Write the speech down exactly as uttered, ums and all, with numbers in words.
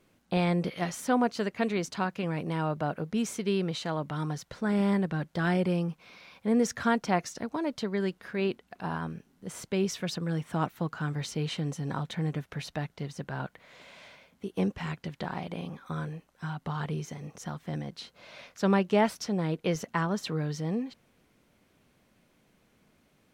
And uh, so much of the country is talking right now about obesity, Michelle Obama's plan, about dieting. And in this context, I wanted to really create um, the space for some really thoughtful conversations and alternative perspectives about the impact of dieting on uh, bodies and self-image. So my guest tonight is Alice Rosen.